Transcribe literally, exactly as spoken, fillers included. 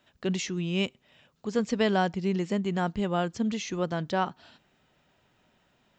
Gandu shuyin. Kusan sebe la diri lezen dina pewar tsamdi shuwa danta.